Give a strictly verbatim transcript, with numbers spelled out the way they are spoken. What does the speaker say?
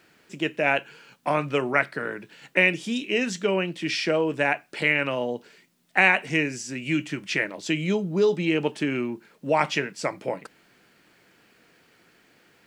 to get that on the record. And he is going to show that panel at his YouTube channel. So you will be able to watch it at some point.